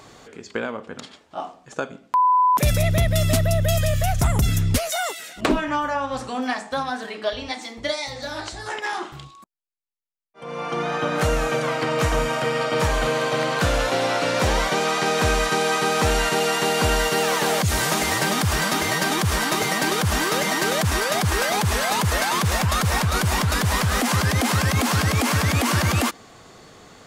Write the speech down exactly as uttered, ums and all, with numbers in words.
que esperaba, pero oh. está bien. Bueno, ahora vamos con unas tomas ricolinas en tres, dos, uno.